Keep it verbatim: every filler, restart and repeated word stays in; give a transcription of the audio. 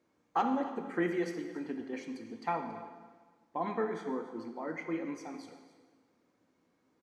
Unlike the previously printed editions of the Talmud, Bomberg's work was largely uncensored.